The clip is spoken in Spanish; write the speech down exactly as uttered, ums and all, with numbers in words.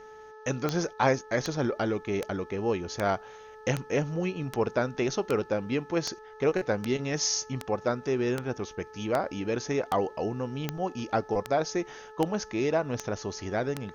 Entonces, a, es- a eso es a lo, a lo que, a lo que voy. O sea, es, es muy importante eso, pero también, pues, creo que también es importante ver en retrospectiva y verse a, a uno mismo y acordarse cómo es que era nuestra sociedad en el